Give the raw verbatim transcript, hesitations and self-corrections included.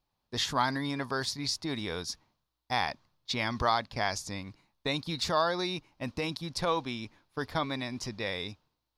the Schreiner University Studios at Jam Broadcasting. Thank you, Charlie, and thank you, Toby, for coming in today.